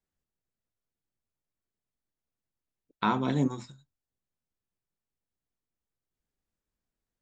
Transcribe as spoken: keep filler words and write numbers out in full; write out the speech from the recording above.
Ah, vale, no sé.